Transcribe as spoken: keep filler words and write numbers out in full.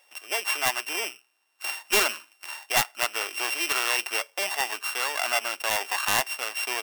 Weet ze nou met Jeroen? Willem, ja, we hebben dus iedere week weer ongelooflijk veel en we hebben het erover gehad. Uh,